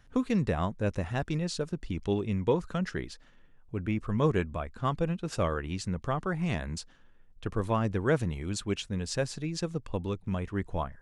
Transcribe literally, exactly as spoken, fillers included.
Who can doubt that the happiness of the people in both countries would be promoted by competent authorities in the proper hands to provide the revenues which the necessities of the public might require?